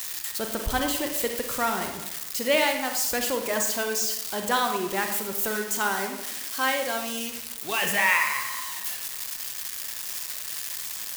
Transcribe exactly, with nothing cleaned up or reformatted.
But the punishment fit the crime. Today I have special guest host, Adami, back for the third time. Hi, Adami. What's up?